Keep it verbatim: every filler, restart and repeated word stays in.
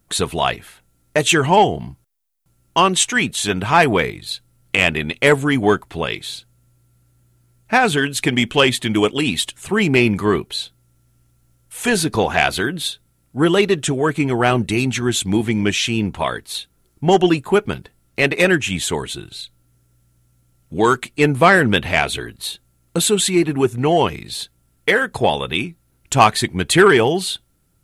of life, at your home, on streets and highways, and in every workplace. Hazards can be placed into at least three main groups. Physical hazards, related to working around dangerous moving machine parts, mobile equipment, and energy sources. Work environment hazards, associated with noise, air quality, toxic materials,